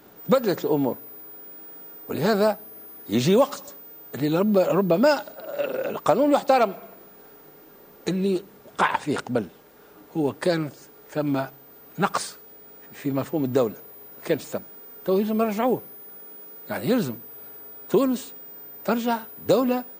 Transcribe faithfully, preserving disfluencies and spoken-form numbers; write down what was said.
بدلت الأمور. ولهذا يجي وقت اللي ربما القانون يحترم. اللي وقع فيه قبل هو كانت ثم نقص في مفهوم الدولة، كانت ثم تو يلزم يرجعوه. يعني يلزم تونس ترجع دولة